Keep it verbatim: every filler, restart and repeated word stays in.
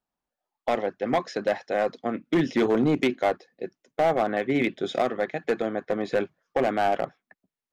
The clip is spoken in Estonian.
Arvete maksetähtajad on üldjuhul nii pikad, et päevane viivitus arve kättetoimetamisel pole määrav.